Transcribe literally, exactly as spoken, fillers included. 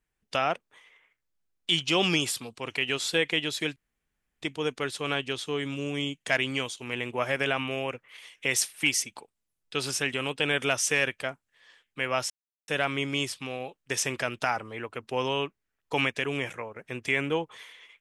Tar y yo mismo, porque yo sé que yo soy el tipo de persona, yo soy muy cariñoso, mi lenguaje del amor es físico. Entonces el yo no tenerla cerca me va a hacer a mí mismo desencantarme y lo que puedo cometer un error. Entiendo